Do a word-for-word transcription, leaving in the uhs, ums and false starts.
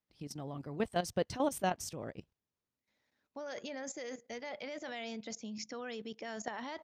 he's no longer with us, but tell us that story. Well, you know, so it, it is a very interesting story because I had